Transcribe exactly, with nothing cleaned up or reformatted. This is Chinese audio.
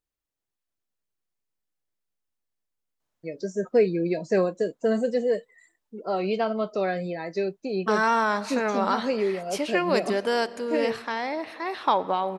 有就是会游泳，所以我这真的是就是呃遇到那么多人以来，就第一个啊，就是听他吗？会游泳的其实朋友。我觉得对，对，还还好吧。我